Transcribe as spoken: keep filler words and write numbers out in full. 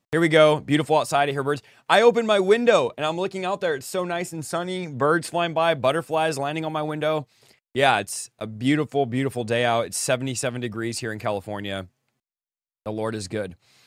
Here we go. Beautiful outside. I hear birds. I open my window and I'm looking out there. It's so nice and sunny. Birds flying by, butterflies landing on my window. Yeah, it's a beautiful, beautiful day out. It's seventy-seven degrees here in California. The Lord is good.